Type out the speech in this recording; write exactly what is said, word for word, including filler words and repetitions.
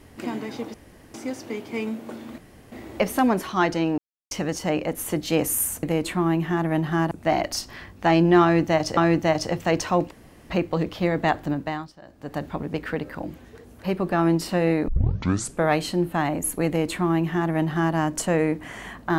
Foundation Patricia speaking. If someone's hiding activity, it suggests they're trying harder and harder, that they know that, know that if they told people who care about them about it, that they'd probably be critical. People go into desperation phase where they're trying harder and harder to